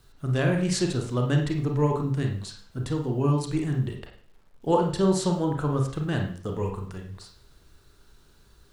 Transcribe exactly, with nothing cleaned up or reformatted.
And there he sitteth lamenting the broken things, until the worlds be ended, or until someone cometh to mend the broken things.